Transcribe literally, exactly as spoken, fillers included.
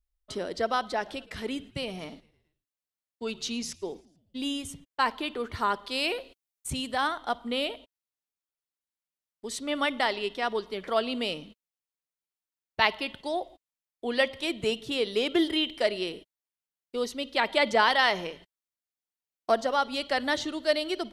जब आप जाके खरीदते हैं कोई चीज को, प्लीज पैकेट उठा के सीधा अपने उसमें मत डालिए, क्या बोलते हैं, ट्रॉली में। पैकेट को उलट के देखिए, लेबल रीड करिए कि उसमें क्या क्या जा रहा है। और जब आप ये करना शुरू करेंगे तो